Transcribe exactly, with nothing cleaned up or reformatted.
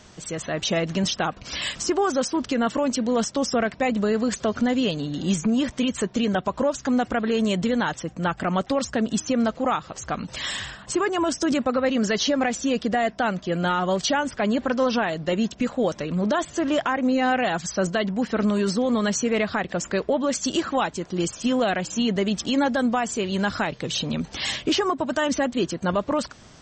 сообщает Генштаб. Всего за сутки на фронте было сто сорок пять боевых столкновений. Из них тридцать три на Покровском направлении, двенадцать на Краматорском и семь на Кураховском. Сегодня мы в студии поговорим, зачем Россия кидает танки на Волчанск, а не продолжает давить пехотой. Удастся ли армии РФ создать буферную зону на севере Харьковской области и хватит ли силы России давить и на Донбассе, и на Харьковщине? Еще мы попытаемся ответить на вопрос,